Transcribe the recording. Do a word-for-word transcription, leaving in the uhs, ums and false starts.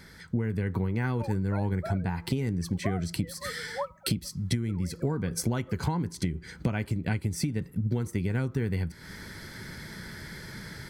where they're going out and they're all going to come back in. This material just keeps keeps doing these orbits like the comets do. But I can I can see that once they get out there, they have